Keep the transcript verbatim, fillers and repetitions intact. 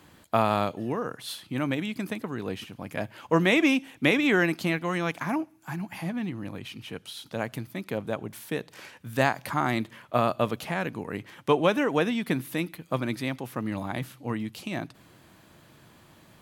uh, worse. You know, maybe you can think of a relationship like that. Or maybe maybe you're in a category you're like, I don't I don't have any relationships that I can think of that would fit that kind uh, of a category. But whether whether you can think of an example from your life or you can't,